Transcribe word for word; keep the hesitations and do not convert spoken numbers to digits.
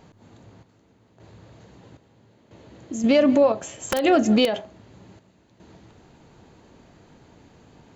sberbox салют сбер